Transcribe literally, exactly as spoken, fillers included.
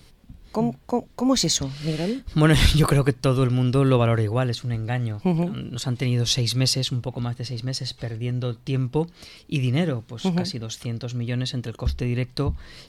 ¿Cómo, cómo, ¿Cómo es eso, Miguel? Bueno, yo creo que todo el mundo lo valora igual, es un engaño. Uh-huh. Nos han tenido seis meses, un poco más de seis meses, perdiendo tiempo y dinero, pues uh-huh. casi doscientos millones entre el coste directo